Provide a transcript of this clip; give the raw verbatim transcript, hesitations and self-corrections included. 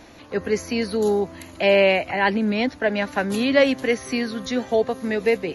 Eu preciso é, alimento para minha família e preciso de roupa para o meu bebê.